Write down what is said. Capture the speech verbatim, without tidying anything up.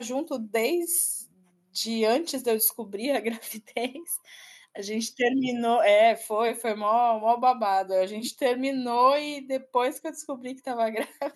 junto desde antes de eu descobrir a gravidez. A gente terminou... É, foi, foi mó, mó babado. A gente terminou e depois que eu descobri que estava grávida...